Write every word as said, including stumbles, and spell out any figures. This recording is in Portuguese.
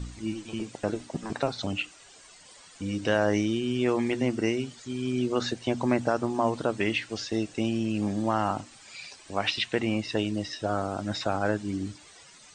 e telecomunicações. E daí eu me lembrei que você tinha comentado uma outra vez que você tem uma vasta experiência aí nessa, nessa área de,